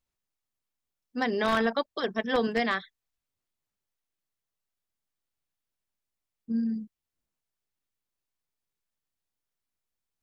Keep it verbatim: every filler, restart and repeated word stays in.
เหมือนนอนแล้วก็เปิดพัดลมด้วยนะอืม